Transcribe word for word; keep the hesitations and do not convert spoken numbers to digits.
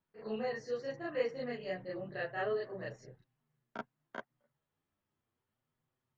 El comercio se establece mediante un tratado de comercio.